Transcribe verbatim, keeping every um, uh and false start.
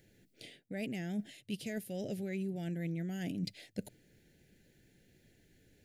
Right now, be careful of where you wander in your mind. The